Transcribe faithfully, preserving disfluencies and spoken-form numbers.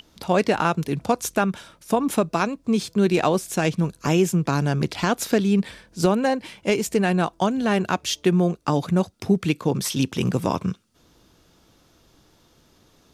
heute Abend in Potsdam vom Verband nicht nur die Auszeichnung Eisenbahner mit Herz verliehen, sondern er ist in einer Online-Abstimmung auch noch Publikumsliebling geworden.